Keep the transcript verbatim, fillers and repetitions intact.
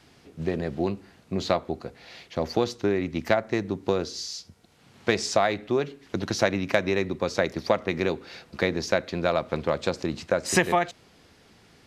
de nebun, nu se apucă. Și au fost ridicate după, pe site-uri, pentru că s-a ridicat direct după site, e foarte greu, un caiet de sarcini de ala pentru această licitație. Se face